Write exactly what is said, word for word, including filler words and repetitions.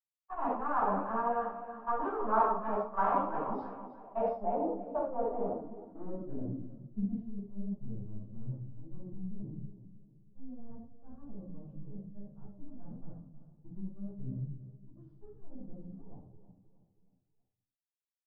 I know. Uh, I really love the first language. It's me. It's brilliant. Okay. Did you see the tennis game last night on W T V? Yeah, I saw it a little bit, but I can't remember. Did you like it? It was fine, but it's good.